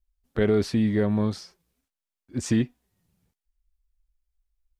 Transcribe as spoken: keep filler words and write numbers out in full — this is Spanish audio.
Pero si digamos, sí,